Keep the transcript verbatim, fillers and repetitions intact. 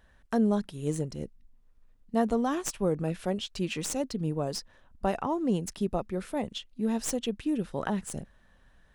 Unlucky, isn't it? Now, the last word my French teacher said to me was, "By all means keep up your French. You have such a beautiful accent."